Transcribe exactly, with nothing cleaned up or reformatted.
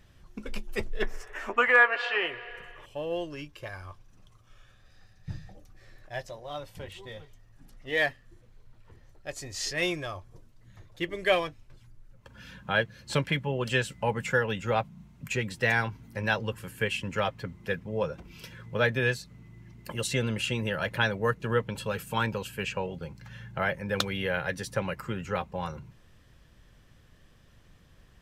Look at this. Look at that machine. Holy cow. That's a lot of fish there. Yeah. That's insane though. Keep them going. Alright. Some people will just arbitrarily drop jigs down and not look for fish and drop to dead water. What I did is, you'll see on the machine here, I kind of work the rip until I find those fish holding. Alright, and then we uh, I just tell my crew to drop on them.